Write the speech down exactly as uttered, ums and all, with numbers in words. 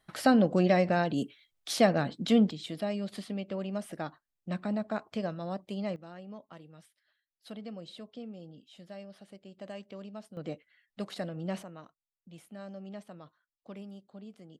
たくさんのご依頼があり、記者が順次取材を進めておりますが、なかなか手が回っていない場合もあります。それでも一生懸命に取材をさせていただいておりますので、読者の皆様、リスナーの皆様、これに懲りずに